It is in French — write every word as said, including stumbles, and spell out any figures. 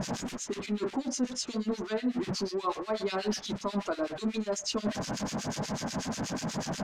C'est une conception nouvelle du pouvoir royal qui tend à la domination.